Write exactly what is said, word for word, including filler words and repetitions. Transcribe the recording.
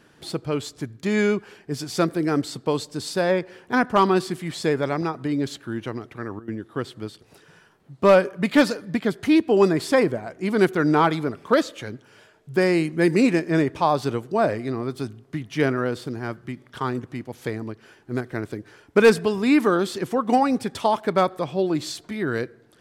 supposed to do? Is it something I'm supposed to say? And I promise if you say that, I'm not being a Scrooge. I'm not trying to ruin your Christmas. But because because people, when they say that, even if they're not even a Christian, they they mean it in a positive way. You know, that's a, be generous and have be kind to people, family, and that kind of thing. But as believers, if we're going to talk about the Holy Spirit,